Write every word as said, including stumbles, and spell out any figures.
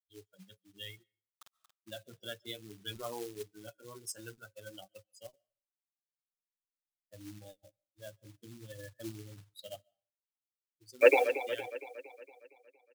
هداف ازاي في الاخر طلعت هي مجرمه وفي الاخر هو اللي سلمها كمان اعتقد صح؟ كان لا كان فيلم حلو بصراحه.